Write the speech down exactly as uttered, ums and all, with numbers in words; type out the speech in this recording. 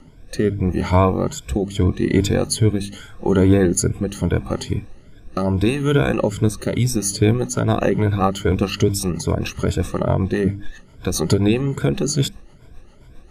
Theken wie Harvard, Tokio, die E T H Zürich oder Yale sind mit von der Partie. A M D würde ein offenes K I-System mit seiner eigenen Hardware unterstützen, so ein Sprecher von A M D. Das Unternehmen könnte sich